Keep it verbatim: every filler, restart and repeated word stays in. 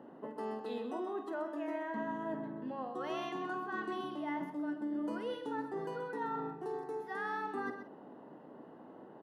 y mucho que dar. Movemos familias, construimos futuro.